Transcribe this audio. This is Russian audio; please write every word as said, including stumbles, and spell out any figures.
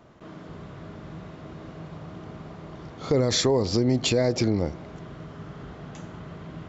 хорошо замечательно